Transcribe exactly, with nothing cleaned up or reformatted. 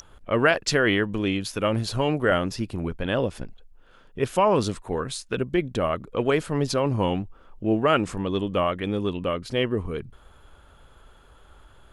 A rat terrier believes that on his home grounds he can whip an elephant. It follows, of course, that a big dog, away from his own home, will run from a little dog in the little dog's neighborhood.